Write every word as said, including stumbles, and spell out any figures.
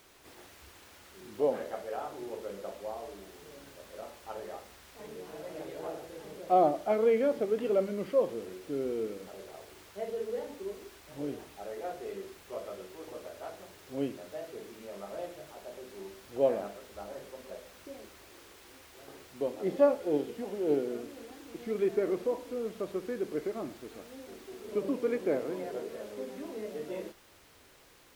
Bom. Ah, arrega, ça veut dire la même chose que... Oui. Oui. Voilà. Bon, et ça, euh, sur, euh, sur les terres fortes, ça se fait de préférence, ça. Sur toutes les terres. Hein.